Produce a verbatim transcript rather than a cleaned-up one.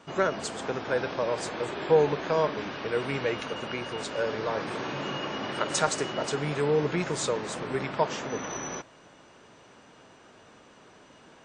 Grant was going to play the part of Paul McCartney in a remake of the Beatles' early life. Fantastic, I had to redo all the Beatles songs, but really posh for me.